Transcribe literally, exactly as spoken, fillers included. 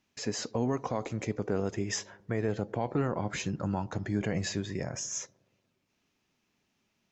Its overclocking capabilities made it a popular option among computer enthusiasts.